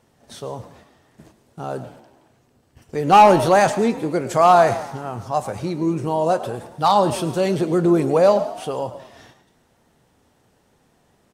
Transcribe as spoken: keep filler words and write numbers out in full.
So uh, we acknowledged last week we're going to try, uh, off of Hebrews and all that, to acknowledge some things that we're doing well. So